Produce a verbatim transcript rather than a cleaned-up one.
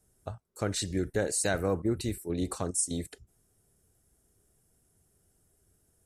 contributed several beautifully conceived